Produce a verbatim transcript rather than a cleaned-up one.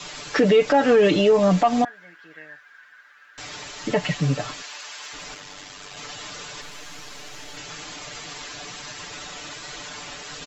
그 밀가루를 이용한 빵 만들기를 시작했습니다.